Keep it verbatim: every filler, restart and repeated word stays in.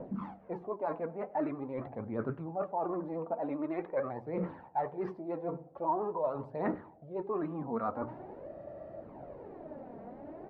इसको क्या कर दिया, एलिमिनेट कर दिया। तो ट्यूमर फॉर्मिंग जीन को एलिमिनेट करने से एटलीस्ट ये जो क्राउन गॉल्स हैं ये तो नहीं हो रहा था।